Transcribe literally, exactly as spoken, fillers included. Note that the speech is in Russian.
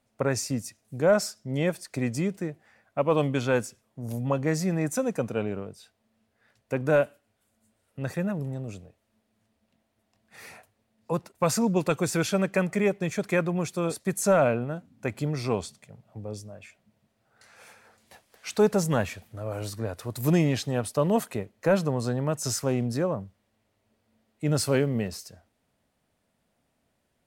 просить газ, нефть, кредиты, а потом бежать в магазины и цены контролировать, тогда нахрена вы мне нужны? Вот посыл был такой совершенно конкретный, четкий, я думаю, что специально таким жестким обозначен. Что это значит, на ваш взгляд? Вот в нынешней обстановке каждому заниматься своим делом и на своем месте.